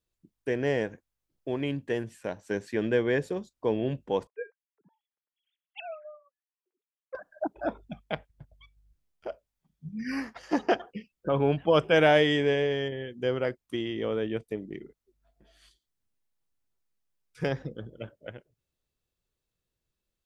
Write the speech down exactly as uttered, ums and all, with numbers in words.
tener una intensa sesión de besos con un póster. Con un póster ahí de, de Brad Pitt o de Justin Bieber.